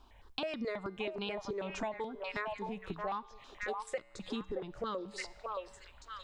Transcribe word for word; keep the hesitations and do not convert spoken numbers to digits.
Abe never gave Nancy no trouble after he could walk, except to keep him in clothes.